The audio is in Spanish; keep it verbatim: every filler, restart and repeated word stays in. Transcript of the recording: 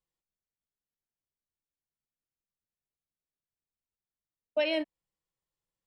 Hoy en